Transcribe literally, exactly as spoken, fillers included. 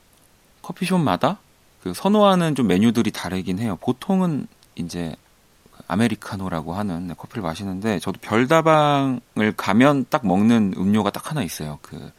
커피숍마다 그 선호하는 좀 메뉴들이 다르긴 해요. 보통은 이제 아메리카노라고 하는 커피를 마시는데, 저도 별다방을 가면 딱 먹는 음료가 딱 하나 있어요. 그